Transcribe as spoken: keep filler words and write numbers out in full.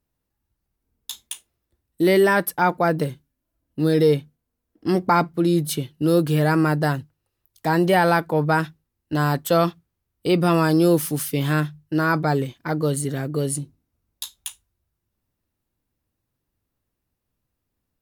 Lailat al-Qadr nwere mkpa pụrụ iche n'oge Ramadan ka ndị Alakụba na-achọ ịbawanye ofufe ha n'abalị a gọziri agọzi.